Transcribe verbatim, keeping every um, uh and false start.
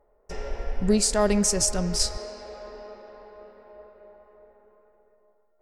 Restarting systems.